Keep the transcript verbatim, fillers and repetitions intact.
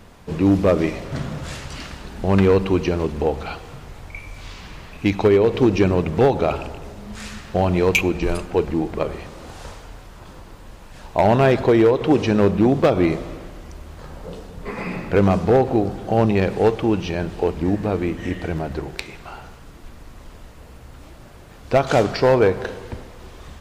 ljubavi, on je otuđen od Boga. I ko je otuđen od Boga, on je otuđen od ljubavi. A onaj koji je otuđen od ljubavi prema Bogu, on je otuđen od ljubavi i prema drugima. Takav čovjek